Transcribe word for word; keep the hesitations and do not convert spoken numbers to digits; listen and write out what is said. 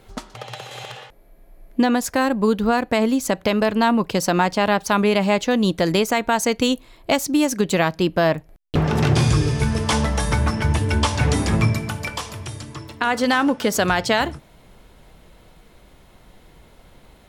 નમસ્કાર. બુધવાર પહેલી સપ્ટેમ્બરના મુખ્ય સમાચાર આપ સાંભળી રહ્યા છો નીતલ દેસાઈ પાસેથી એસબીએસ ગુજરાતી પર. આજના મુખ્ય સમાચાર.